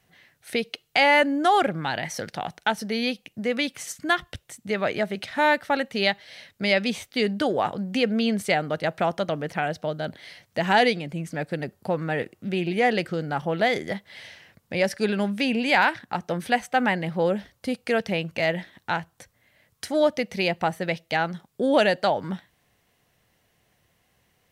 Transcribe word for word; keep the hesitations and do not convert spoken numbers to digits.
Fick enorma resultat. Alltså det gick, det gick snabbt. Det var, jag fick hög kvalitet. Men jag visste ju då, och det minns jag ändå att jag pratat om i Tränarspodden. Det här är ingenting som jag kunde, kommer vilja eller kunna hålla i. Men jag skulle nog vilja att de flesta människor tycker och tänker att två till tre pass i veckan, året om.